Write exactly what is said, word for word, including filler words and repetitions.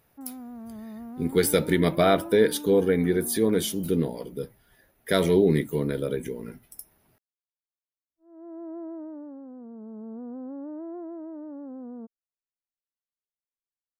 In questa prima parte scorre in direzione sud-nord, caso unico nella regione.